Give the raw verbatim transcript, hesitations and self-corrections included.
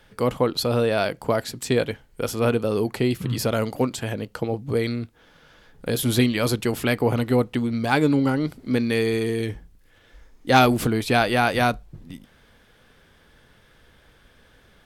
godt hold, så havde jeg kunne acceptere det. Altså, så havde det været okay, fordi mm. så er der jo en grund til, at han ikke kommer på banen. Og jeg synes egentlig også, at Joe Flacco, han har gjort det udmærket nogle gange, men øh, jeg er uforløst. Jeg, jeg, jeg,